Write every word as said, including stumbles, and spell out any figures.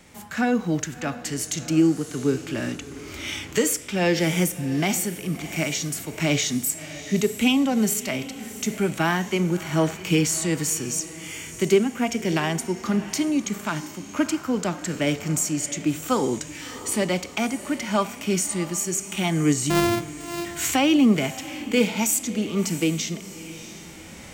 cohort of doctors to deal with the workload. This closure has massive implications for patients who depend on the state to provide them with healthcare services. The Democratic Alliance will continue to fight for critical doctor vacancies to be filled so that adequate healthcare services can resume. Failing that, there has to be intervention